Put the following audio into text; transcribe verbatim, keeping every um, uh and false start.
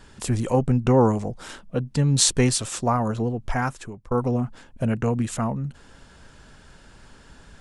Through the open door oval, a dim space of flowers, a little path to a pergola, an adobe fountain.